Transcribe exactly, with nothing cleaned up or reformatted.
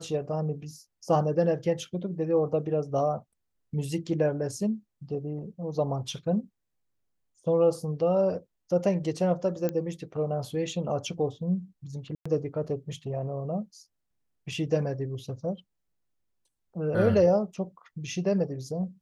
yerde hani biz sahneden erken çıkıyorduk. Dedi orada biraz daha müzik ilerlesin. Dedi o zaman çıkın. Sonrasında zaten geçen hafta bize demişti pronunciation açık olsun. Bizimkiler de dikkat etmişti yani ona. Bir şey demedi bu sefer. Ee, öyle Evet. ya çok bir şey demedi bize.